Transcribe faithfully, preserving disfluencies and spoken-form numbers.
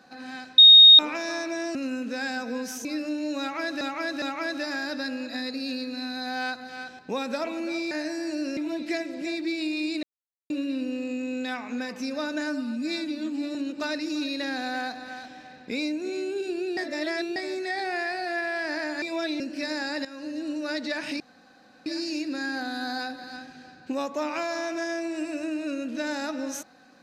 طعاما ذا غصة وعذابا أليما وذرني المكذبين النعمة ومهلهم قليلا إن دللنا والكالا وجحيما وطعاما ذا غصة